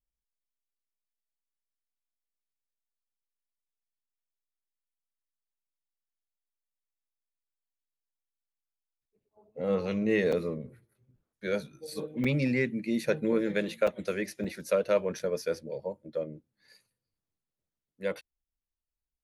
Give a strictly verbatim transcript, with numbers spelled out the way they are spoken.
Also, ne, also, ja, so Mini-Läden gehe ich halt nur hin, wenn ich grad unterwegs bin, nicht viel Zeit habe und schnell was zu essen brauche und dann ja.